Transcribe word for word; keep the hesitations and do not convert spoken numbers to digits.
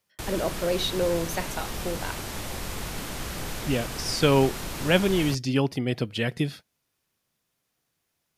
and an operational setup for that? Yeah, so revenue is the ultimate objective.